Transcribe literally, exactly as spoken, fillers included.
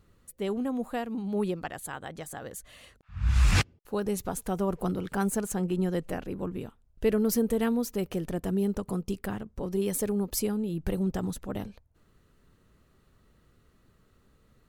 de una mujer muy embarazada, ya sabes. Fue devastador cuando el cáncer sanguíneo de Terry volvió. Pero nos enteramos de que el tratamiento con T C A R podría ser una opción y preguntamos por él.